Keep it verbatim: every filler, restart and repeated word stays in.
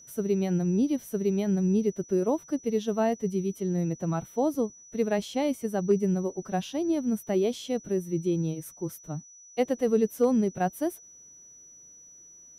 В современном мире В современном мире татуировка переживает удивительную метаморфозу, превращаясь из обыденного украшения в настоящее произведение искусства. Этот эволюционный процесс